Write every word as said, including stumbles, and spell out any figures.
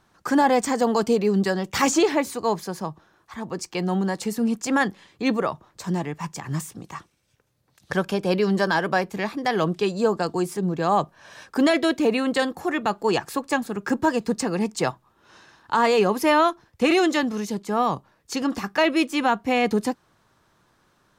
그날의 자전거 대리운전을 다시 할 수가 없어서 할아버지께 너무나 죄송했지만 일부러 전화를 받지 않았습니다. 그렇게 대리운전 아르바이트를 한 달 넘게 이어가고 있을 무렵 그날도 대리운전 콜을 받고 약속 장소로 급하게 도착을 했죠. 아, 예, 여보세요? 대리운전 부르셨죠? 지금 닭갈비집 앞에 도착...